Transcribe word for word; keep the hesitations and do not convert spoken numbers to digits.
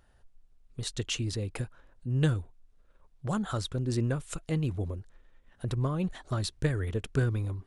Mister Cheesacre, no. One husband is enough for any woman, and mine lies buried at Birmingham.